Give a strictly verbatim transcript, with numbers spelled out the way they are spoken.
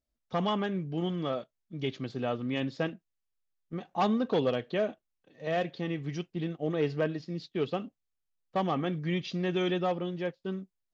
tamamen bununla geçmesi lazım. Yani sen anlık olarak ya, eğer ki hani vücut dilin onu ezberlesin istiyorsan tamamen gün içinde de öyle davranacaksın.